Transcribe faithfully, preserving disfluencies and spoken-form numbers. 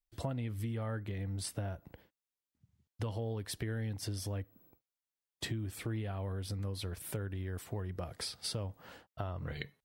plenty of V R games that the whole experience is like two, three hours, and those are thirty or forty bucks. So, um, right.